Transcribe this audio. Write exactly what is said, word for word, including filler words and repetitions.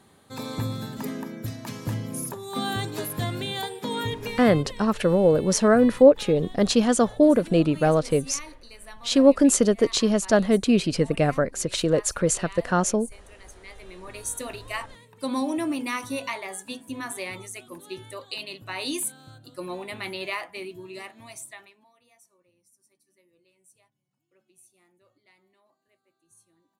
And, after all, it was her own fortune, and she has a horde of needy relatives. She will consider that she has done her duty to the Gavoricks if she lets Chris have the castle. Como un homenaje a las víctimas de años de conflicto en el país y como una manera de divulgar nuestra memoria sobre estos hechos de violencia, propiciando la no repetición